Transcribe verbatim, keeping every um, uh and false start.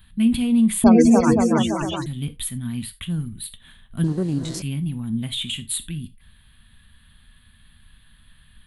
maintaining silence, her lips and eyes closed, unwilling to see anyone lest she should speak.